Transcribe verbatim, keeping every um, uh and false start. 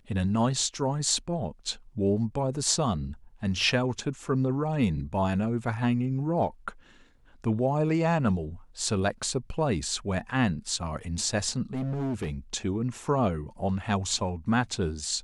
in a nice dry spot, warmed by the sun and sheltered from the rain by an overhanging rock, the wily animal selects a place where ants are incessantly moving to and fro on household matters.